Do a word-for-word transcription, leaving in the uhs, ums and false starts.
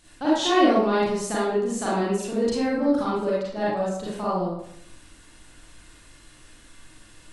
A child might have sounded the summons for the terrible conflict that was to follow.